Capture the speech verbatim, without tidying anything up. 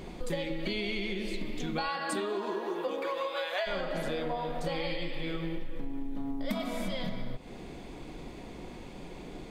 Take these two by two, look over hell, cause they won't take you.